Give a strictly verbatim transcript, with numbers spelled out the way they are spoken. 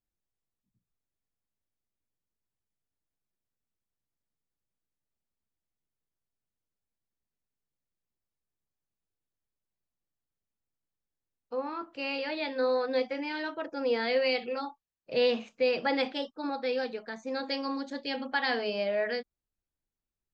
Ok, oye, no, no he tenido la oportunidad de verlo. Este, bueno, es que como te digo, yo casi no tengo mucho tiempo para ver